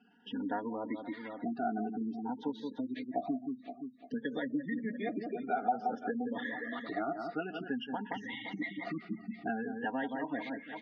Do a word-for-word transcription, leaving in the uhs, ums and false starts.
Und darüber habe ich unter anderem mit dem Senatus gesprochen. Das ist eigentlich viel gefährlicher als das Demo. Ja, das ist relativ entspannt. Da war ich auch erschreckt.